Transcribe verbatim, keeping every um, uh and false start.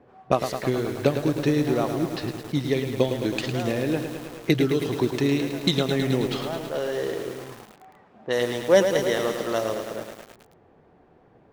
Parce que d'un côté de la route, il y a une bande de criminels, et de l'autre côté, il y en a une autre. De delincuentes y al otro lado otra.